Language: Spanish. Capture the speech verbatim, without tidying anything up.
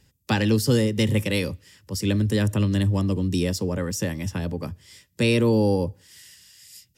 para el uso de, de recreo. Posiblemente ya están los nenes jugando con diez o whatever sea en esa época. Pero